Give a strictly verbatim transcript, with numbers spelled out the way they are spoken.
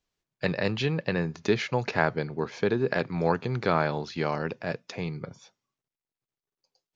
An engine and an additional cabin were fitted at Morgan Giles Yard at Teignmouth.